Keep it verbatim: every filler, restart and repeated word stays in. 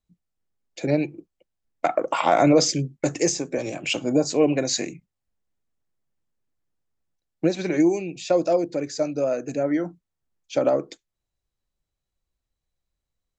ثانيا انا بس بتأسف يعني، مش that's all I'm gonna say. بالنسبه للعيون، شاوت اوت تو الكسندر ديداريو، شاوت اوت.